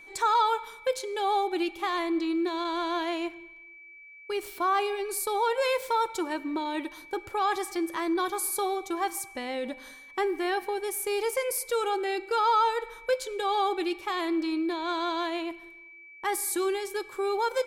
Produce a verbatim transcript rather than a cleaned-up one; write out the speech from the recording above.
tower which nobody can deny. With fire and sword they thought to have marred the Protestants, and not a soul to have spared, and therefore the citizens stood on their guard, which nobody can deny. As soon as the crew of the